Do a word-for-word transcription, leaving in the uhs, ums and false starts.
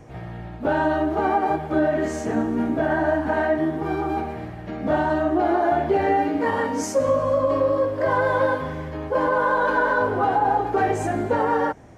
Bawa persembahanmu, bawa dengan suka, bawa persembahan.